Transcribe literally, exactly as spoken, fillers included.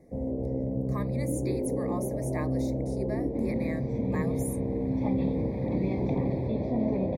Communist states were also established in Cuba, Vietnam, Laos,